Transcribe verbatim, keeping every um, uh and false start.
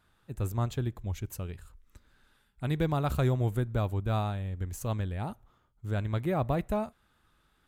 את הזמן שלי כמו שצריך. אני במהלך היום עובד בעבודה במשרה מלאה, ואני מגיע הביתה